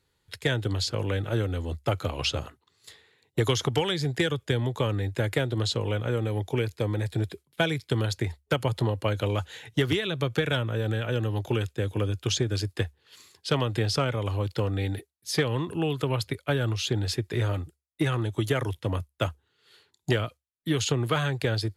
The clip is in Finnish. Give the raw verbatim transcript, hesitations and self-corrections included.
kääntymässä olleen ajoneuvon takaosaan. Ja koska poliisin tiedotteen mukaan, niin tämä kääntymässä olleen ajoneuvon kuljettaja on menehtynyt välittömästi tapahtumapaikalla ja vieläpä perään ajaneen ajoneuvon kuljettaja kuljetettu siitä sitten saman tien sairaalahoitoon, niin se on luultavasti ajanut sinne sitten ihan, ihan niin kuin jarruttamatta. Ja jos on vähänkään sit